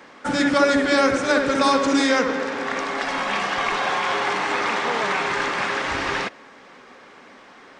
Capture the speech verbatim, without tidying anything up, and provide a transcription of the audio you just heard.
Very fair selected launch of the year.